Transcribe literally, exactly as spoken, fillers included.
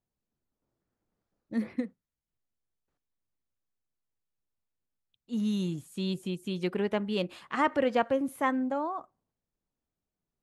Y sí, sí, sí, yo creo que también. Ah, pero ya pensando.